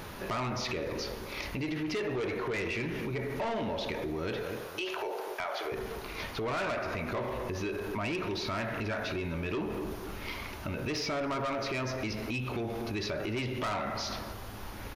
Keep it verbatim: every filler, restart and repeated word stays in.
balance scales. Indeed, if we take the word equation, we can almost get the word equal out of it. So what I like to think of is that my equal sign is actually in the middle, and that this side of my balance scales is equal to this side. It is balanced.